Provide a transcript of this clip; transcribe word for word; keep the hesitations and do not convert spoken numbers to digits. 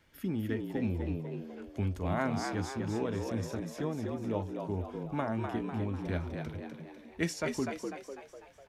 Finire comuni, punto ansia, sudore, sensazione di blocco, ma anche molte altre. Essa colpisce